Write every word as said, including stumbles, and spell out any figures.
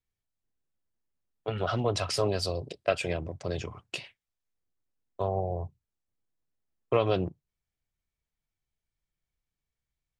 음, 한번 작성해서 나중에 한번 보내줘 볼게. 어, 그러면